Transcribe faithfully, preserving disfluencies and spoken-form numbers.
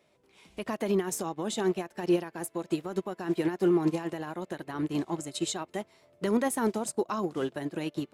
Ecaterina Sobo și-a încheiat cariera ca sportivă după campionatul mondial de la Rotterdam din optzeci și șapte, de unde s-a întors cu aurul pentru echipă.